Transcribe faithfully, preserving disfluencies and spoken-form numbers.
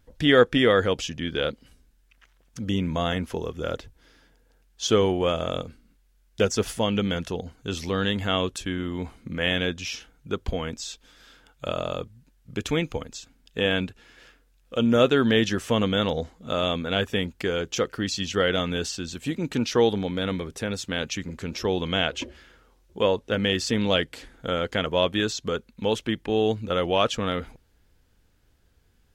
P R P R helps you do that, being mindful of that. So uh, that's a fundamental, is learning how to manage the points uh, between points. And another major fundamental, um, and I think uh, Chuck Creasy's right on this, is if you can control the momentum of a tennis match, you can control the match. Well, that may seem like uh, kind of obvious, but most people that I watch when I